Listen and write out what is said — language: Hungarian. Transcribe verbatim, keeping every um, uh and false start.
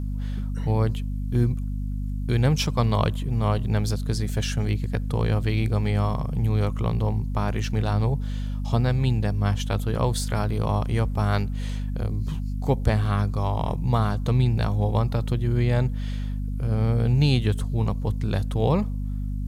hogy ő, ő nem csak a nagy, nagy nemzetközi Fashion Week-eket tolja végig, ami a New York, London, Párizs, Milánó, hanem minden más, tehát hogy Ausztrália, Japán, Kopenhága, Málta, mindenhol van, tehát hogy ő ilyen négy-öt hónapot letol,